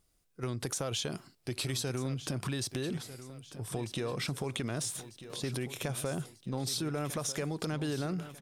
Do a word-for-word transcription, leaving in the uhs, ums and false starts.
runt Exarche. Det kryssar runt en polisbil och folk gör som folk är mest. Sitter och dricker kaffe. Någon sular en flaska mot den här bilen.